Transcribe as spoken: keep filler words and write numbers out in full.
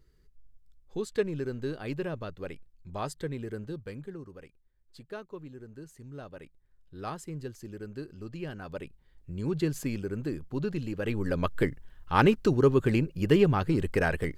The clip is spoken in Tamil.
ஹூஸ்டனிலிருந்து ஐதராபாத் வரை, பாஸ்டனிலிருந்து பெங்களூரு வரை, சிகாகோவிலிருந்து சிம்லா வரை, லாஸ் ஏஞ்சல்ஸிலிருந்து லுதியானா வரை, நியூ ஜெர்சியிலிருந்து புதுதில்லி வரை உள்ள மக்கள் அனைத்து உறவுகளின் இதயமாக இருக்கிறார்கள்.